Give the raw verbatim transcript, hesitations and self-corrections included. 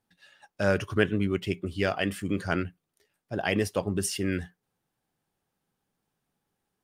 äh, Dokumentenbibliotheken hier einfügen kann, weil eine ist doch ein bisschen